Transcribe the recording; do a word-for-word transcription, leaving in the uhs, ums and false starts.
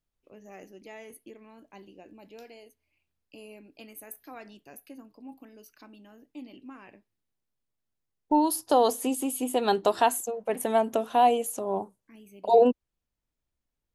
O sea, eso ya es irnos a ligas mayores, em, en esas cabañitas que son como con los caminos en el mar. Justo, sí, sí, sí, se me antoja súper, se me antoja eso. Ahí sería. O un